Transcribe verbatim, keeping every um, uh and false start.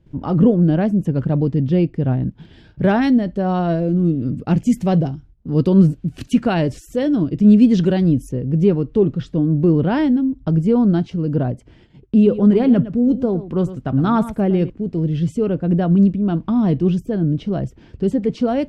огромная разница, как работает Джейк и Райан. Райан – это ну, артист вода. Вот он втекает в сцену, и ты не видишь границы, где вот только что он был Райаном, а где он начал играть. И, и он, он реально путал, путал просто там нас, коллег, путал режиссера, когда мы не понимаем, а, это уже сцена началась. То есть это человек,